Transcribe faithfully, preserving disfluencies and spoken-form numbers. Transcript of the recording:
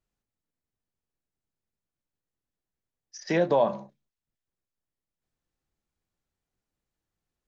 C é dó.